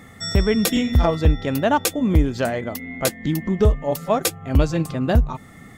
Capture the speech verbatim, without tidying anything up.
Seventeen thousand के अंदर आपको मिल जाएगा। But due to the offer Amazon के अंदर